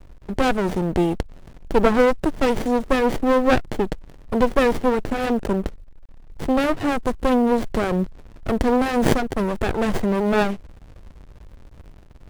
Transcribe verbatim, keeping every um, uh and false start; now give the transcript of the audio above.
devils indeed, to behold the faces of those who were wretched, and of those who were triumphant, to know how the thing was done, and to learn something of that lesson in life.